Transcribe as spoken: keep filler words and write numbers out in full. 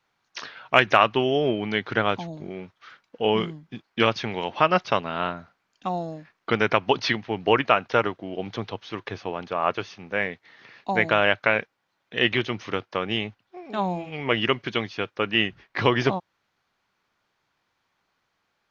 아니, 나도 오늘 어, 그래가지고, 어, 응, 여자친구가 화났잖아. 어, 근데 나 뭐, 지금 보면 머리도 안 자르고 엄청 덥수룩해서 완전 아저씨인데, 어, 내가 약간 애교 좀 부렸더니, 어, 음, 막 이런 표정 지었더니, 거기서 어.